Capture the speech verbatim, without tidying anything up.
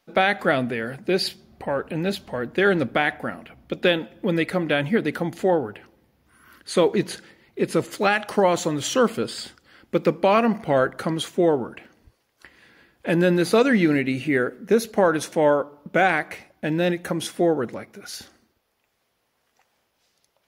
background there, this part and this part, they're in the background. But then when they come down here, they come forward. So it's it's a flat cross on the surface, but the bottom part comes forward. And then this other unity here, this part is far back, and then it comes forward like this.